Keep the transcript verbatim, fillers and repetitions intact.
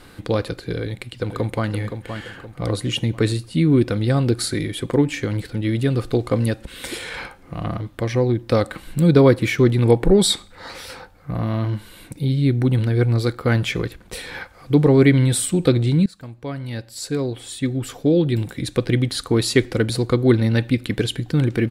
платят какие-то там компании, компании, компании различные позитивы, там Яндексы и все прочее, у них там дивидендов толком нет. Пожалуй, так. Ну и давайте еще один вопрос, и будем, наверное, заканчивать. Доброго времени суток, Денис. Компания Celsius Holding из потребительского сектора безалкогольные напитки. Перспективно ли